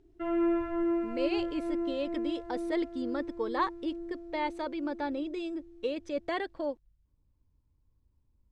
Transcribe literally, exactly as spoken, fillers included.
में इस केक दी असल कीमत कोला इक पैसा बी मता नेईं देङ! एह् चेतै रक्खो!